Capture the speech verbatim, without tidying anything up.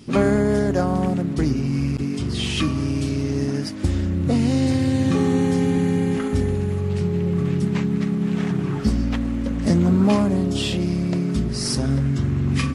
Bird on a breeze, she is there. In the morning she